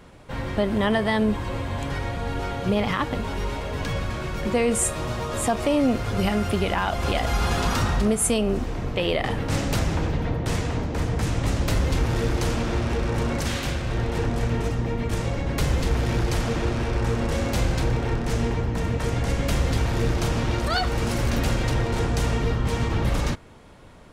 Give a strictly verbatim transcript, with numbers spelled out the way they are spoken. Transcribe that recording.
but none of them made it happen. There's something we haven't figured out yet. Missing Beta.